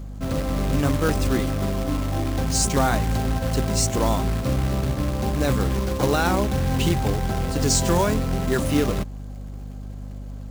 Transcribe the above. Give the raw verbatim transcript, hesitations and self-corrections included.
Number three. Strive to be strong. Never allow people to destroy your feelings.